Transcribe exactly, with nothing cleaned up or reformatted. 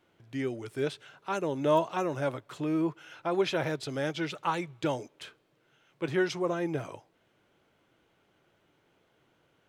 deal with this? I don't know. I don't have a clue. I wish I had some answers. I don't. But here's what I know.